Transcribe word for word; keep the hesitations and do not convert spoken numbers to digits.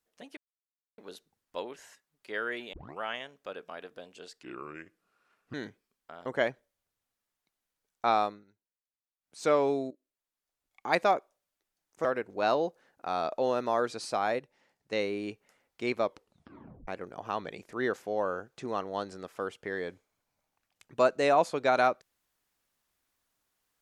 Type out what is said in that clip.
I think it was both Gary and Ryan, but it might have been just Gary. Hmm. Uh, okay. Um, so I thought started well. Uh, O M Rs aside, they gave up, I don't know how many, three or four two-on-ones in the first period. But they also got out